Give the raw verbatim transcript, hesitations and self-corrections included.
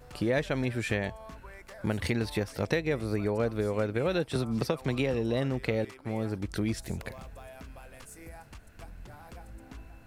כי יש שם מישהו שמנחיל איזושהי אסטרטגיה, וזה יורד ויורד ויורד, עד שזה בסוף מגיע אלינו כאלה כמו איזה ביצועיסטים כאלה.